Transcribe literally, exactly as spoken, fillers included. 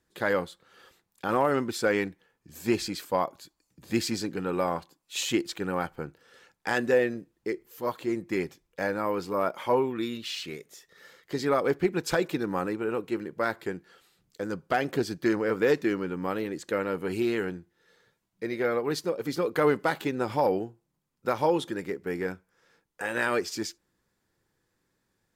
chaos. And I remember saying, this is fucked. This isn't going to last. Shit's going to happen. And then it fucking did. And I was like, holy shit. Because you're like, if people are taking the money, but they're not giving it back, and and the bankers are doing whatever they're doing with the money, and it's going over here, and and you go, like, well, it's not, if it's not going back in the hole, the hole's going to get bigger. And now it's just